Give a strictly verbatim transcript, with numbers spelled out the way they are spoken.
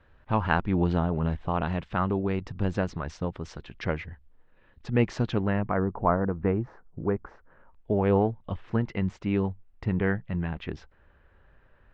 How happy was I when I thought I had found a way to possess myself of such a treasure. To make such a lamp I required a vase, wicks, oil, a flint and steel, tinder, and matches.